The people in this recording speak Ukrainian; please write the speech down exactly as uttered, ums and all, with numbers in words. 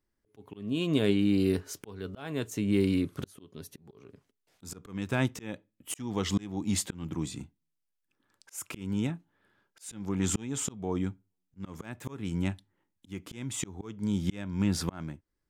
Поклоніння і споглядання цієї присутності Божої. Запам'ятайте цю важливу істину, друзі. Скинія символізує собою нове творіння, яким сьогодні є ми з вами.